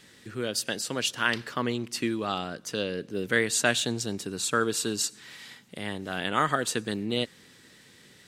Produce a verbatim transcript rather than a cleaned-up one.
who have spent so much time coming to uh, to the various sessions and to the services, and uh, and our hearts have been knit.